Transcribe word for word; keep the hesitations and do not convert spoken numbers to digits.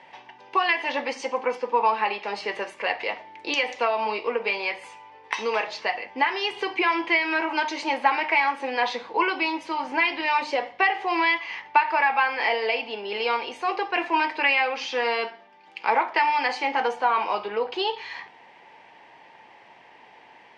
Polecę, żebyście po prostu powąchali tą świecę w sklepie. I jest to mój ulubieniec numer cztery. Na miejscu piątym, równocześnie zamykającym naszych ulubieńców, znajdują się perfumy Paco Rabanne Lady Million i są to perfumy, które ja już yy, rok temu na święta dostałam od Luki.